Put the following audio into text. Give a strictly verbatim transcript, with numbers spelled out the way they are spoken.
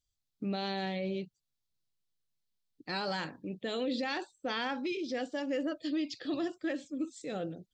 Mas, ah lá, então já sabe, já sabe exatamente como as coisas funcionam.